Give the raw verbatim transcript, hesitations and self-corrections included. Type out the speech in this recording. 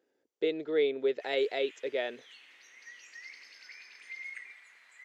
Bin Green with A eight again.